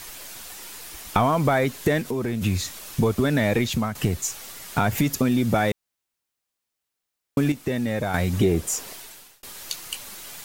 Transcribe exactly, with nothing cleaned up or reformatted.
I wan buy ten oranges, but when I reach market, I fit only buy only ten naira I get.